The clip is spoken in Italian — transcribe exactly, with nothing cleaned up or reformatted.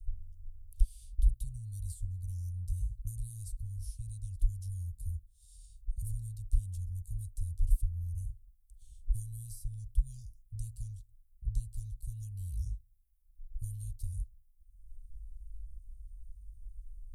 Tutti i numeri sono grandi, non riesco a uscire dal tuo gioco e voglio dipingerlo come te, per favore. Voglio essere la tua decal- decalcomania. Voglio te.